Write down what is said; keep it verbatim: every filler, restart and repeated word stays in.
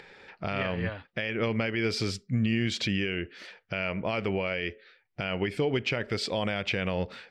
Um, yeah, yeah. And, or maybe this is news to you. Um, either way, uh, we thought we'd check this on our channel.